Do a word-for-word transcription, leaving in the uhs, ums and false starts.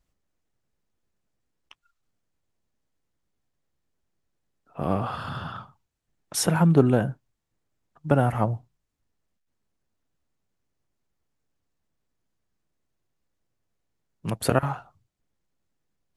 اه. بس الحمد لله. ربنا يرحمه. انا بصراحة